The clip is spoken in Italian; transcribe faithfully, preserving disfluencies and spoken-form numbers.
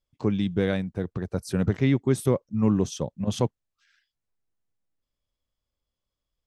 con libera interpretazione, perché io questo non lo so, non so.